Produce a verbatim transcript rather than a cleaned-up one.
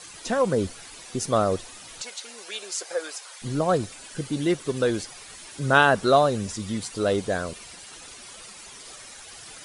Tell me, he smiled. Did you really suppose life could be lived on those mad lines you used to lay down?